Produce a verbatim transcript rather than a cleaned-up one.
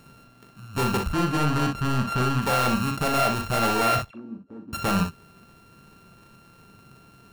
The decision routine changed down. You cannot just kind of watch you.